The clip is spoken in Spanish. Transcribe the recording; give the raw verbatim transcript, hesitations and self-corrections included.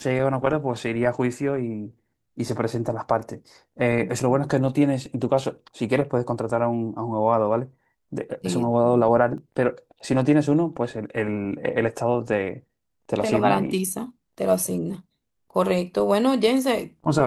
se llega a un acuerdo, pues se iría a juicio y, y se presentan las partes. Eh, es lo bueno es que no tienes, en tu caso, si quieres, puedes contratar a un, a un abogado, ¿vale? De- es un Sí, abogado laboral, pero si no tienes uno, pues el, el- el Estado te, te lo te lo asigna y garantiza, te lo asigna. Correcto. Bueno, Jense, vamos a